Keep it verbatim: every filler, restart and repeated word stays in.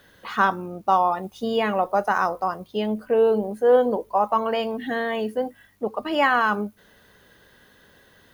ทำตอนเที่ยงแล้วก็จะเอาตอนเที่ยงครึ่งซึ่งหนูก็ต้องเร่งให้ซึ่งหนูก็พยายาม